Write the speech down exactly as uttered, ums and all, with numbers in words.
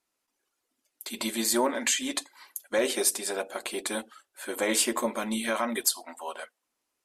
Die Division entschied, welches dieser Pakete für welche Kompanie herangezogen wurde.